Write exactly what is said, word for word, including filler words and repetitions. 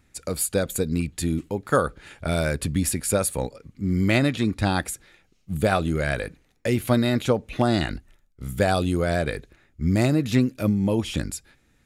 of steps that need to occur uh, to be successful. Managing tax, value added. A financial plan, value added. Managing emotions.